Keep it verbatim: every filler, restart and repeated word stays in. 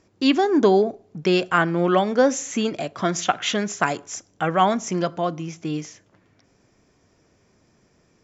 Even though they are no longer seen at construction sites around Singapore these days.